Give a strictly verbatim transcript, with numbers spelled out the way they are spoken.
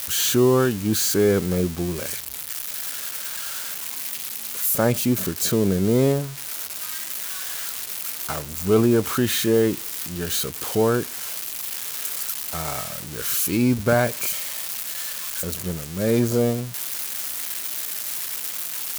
sure you said Maybule. Thank you for tuning in. I really appreciate your support. Uh, your feedback has been amazing.